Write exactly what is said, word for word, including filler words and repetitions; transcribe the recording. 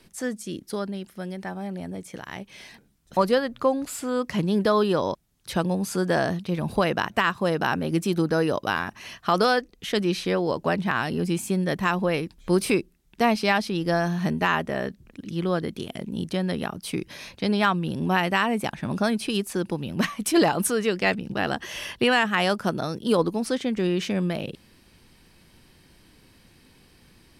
自己做那部分跟大方向连在起来。我觉得公司肯定都有全公司的这种会吧，大会吧，每个季度都有吧。好多设计师我观察，尤其新的他会不去，但实际上是一个很大的遗落的点，你真的要去，真的要明白大家在讲什么。可能你去一次不明白，去两次就该明白了。另外还有可能有的公司甚至于是每